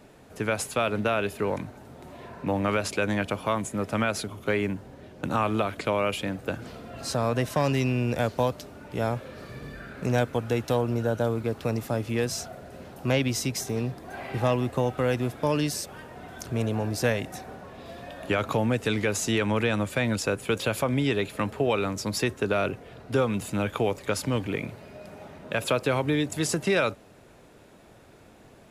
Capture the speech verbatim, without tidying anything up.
till västvärlden därifrån. Många västlänningar tar chansen att ta med sig kokain, men alla klarar sig inte. So they found in airport, yeah. In airport they told me that I will get twenty-five years, maybe sixteen. If I will cooperate with police, minimum is eight. Jag har kommit till Garcia Moreno-fängelset för att träffa Mirek från Polen som sitter där dömd för narkotikasmuggling. Efter att jag har blivit visiterad